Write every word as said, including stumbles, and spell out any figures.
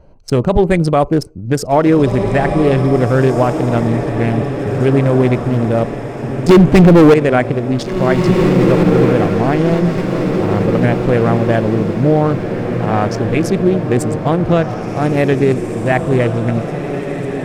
So a couple of things about this. This audio is exactly as you would have heard it watching it on the Instagram. There's really no way to clean it up. Didn't think of a way that I could at least try to clean it up a little bit on my end, uh, but I'm going to have to play around with that a little bit more. Uh, so basically, this is uncut, unedited, exactly as you're going to